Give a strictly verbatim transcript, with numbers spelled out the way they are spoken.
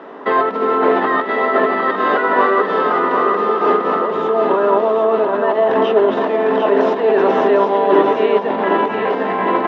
Sombre haut de la mer qui ont su caresser les océans du vide.